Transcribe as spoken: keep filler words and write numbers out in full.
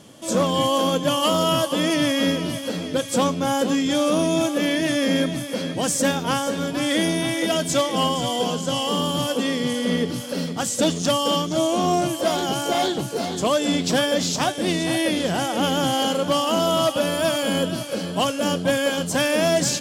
تو دادی به تو مدیونیم واسه امنیت و آزادی از تو جاموندن تویی که شبیه اربابت حالا به